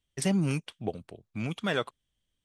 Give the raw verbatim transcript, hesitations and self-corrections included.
Mas é muito bom, pô. Muito melhor que.